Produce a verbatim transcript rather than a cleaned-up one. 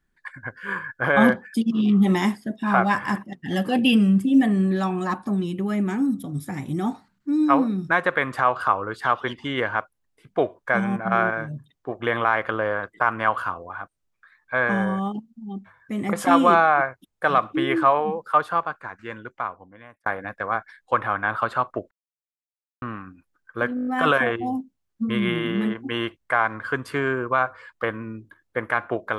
เออ๋ออจริงใช่ไหมสภาครับ วะอากาศแล้วก็ดินที่มันรองรับตรงนี้ด้วยมั้งสงสัยเนาะอืเขามน่าจะเป็นชาวเขาหรือชาวพื้นที่อะครับที่ปลูกกัอ๋นเอ่ออปลูกเรียงรายกันเลยตามแนวเขาอะครับเอออ๋อเป็นอาชีพไม่ทราบว่ากะหล่ำอืปีเขามเขาชอบอากาศเย็นหรือเปล่าผมไม่แน่ใจนะแต่ว่าคนแถวนั้นเขาชอบปลูกอืมแล้วคิดว่าก็เลยเขาก็อืมีมมัน มีการขึ้นชื่อว่าเป็นเป็นการปลูกกะ